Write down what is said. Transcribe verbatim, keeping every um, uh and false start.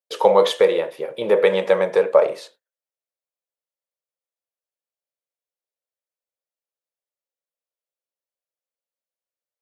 como experiencia, independientemente del país?